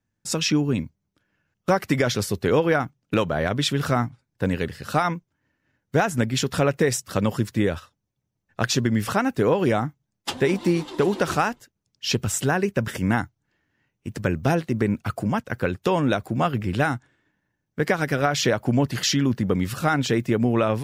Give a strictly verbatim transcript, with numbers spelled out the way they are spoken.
עשר שיעורים. רק תיגש לעשות תיאוריה, לא בעיה בשבילך, אתה נראה לי חכם, ואז נגיש אותך לטסט, חנוך הבטיח. רק שבמבחן התיאוריה, טעיתי טעות אחת שפסלה לי את הבחינה. התבלבלתי בין עקומת הקלטון לעקומה רגילה, וככה קרה שעקומות הכשילו אותי במבחן שהייתי אמור לעבור.